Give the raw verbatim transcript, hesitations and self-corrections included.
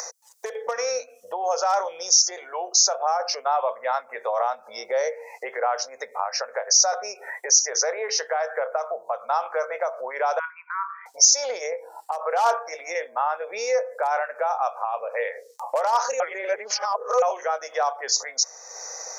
टिप्पणी दो हज़ार उन्नीस के लोकसभा चुनाव अभियान के दौरान दिए गए एक राजनीतिक भाषण का हिस्सा थी। इसके जरिए शिकायतकर्ता को बदनाम करने का कोई इरादा नहीं था, इसीलिए अपराध के लिए मानवीय कारण का अभाव है। और आखिरी राहुल गांधी की आपके स्क्रीन